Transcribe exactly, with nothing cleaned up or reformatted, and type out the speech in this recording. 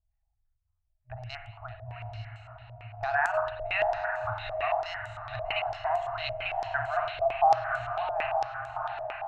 Got out,